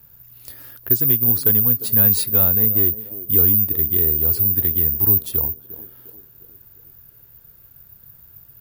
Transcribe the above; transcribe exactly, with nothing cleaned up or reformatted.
그래서 매기 목사님은 지난 시간에 이제 여인들에게, 여성들에게 물었죠.